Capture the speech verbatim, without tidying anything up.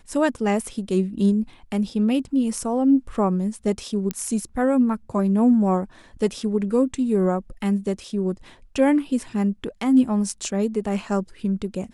So at last he gave in, and he made me a solemn promise that he would see Sparrow McCoy no more, that he would go to Europe, and that he would turn his hand to any honest trade that I helped him to get.